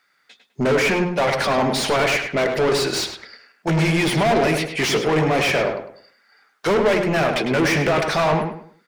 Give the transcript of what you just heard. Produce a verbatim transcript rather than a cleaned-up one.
Notion.com slash MacVoices. When you use my link, you're supporting my show. Go right now to Notion dot com